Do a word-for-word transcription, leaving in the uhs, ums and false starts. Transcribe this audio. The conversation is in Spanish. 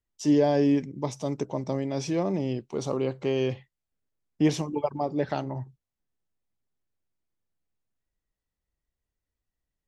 Sí hay bastante contaminación y pues habría que irse a un lugar más lejano.